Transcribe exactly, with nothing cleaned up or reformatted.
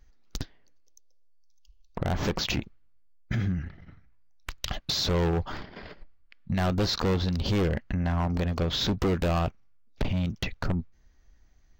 graphics G. So now this goes in here, and now I'm gonna go super dot paint com